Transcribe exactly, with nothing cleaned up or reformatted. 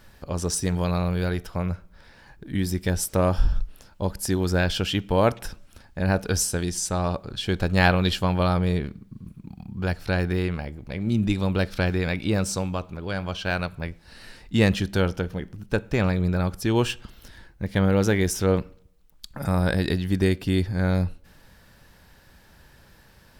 az a színvonal, amivel itthon űzik ezt a akciózásos ipart. Hát össze-vissza, sőt, hát nyáron is van valami Black Friday, meg, meg mindig van Black Friday, meg ilyen szombat, meg olyan vasárnap, meg ilyen csütörtök, meg, tehát tényleg minden akciós. Nekem erről az egészről uh, egy, egy vidéki uh,